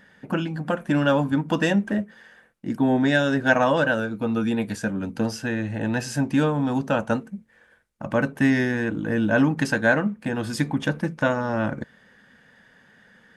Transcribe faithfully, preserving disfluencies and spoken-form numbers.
con Linkin Park tiene una voz bien potente y como media desgarradora de cuando tiene que serlo. Entonces, en ese sentido me gusta bastante. Aparte, el, el álbum que sacaron, que no sé si escuchaste, está